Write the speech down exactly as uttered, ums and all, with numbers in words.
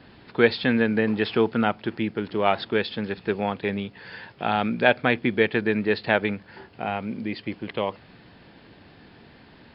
questions and then just open up to people to ask questions if they want any. Um, that might be better than just having um, these people talk.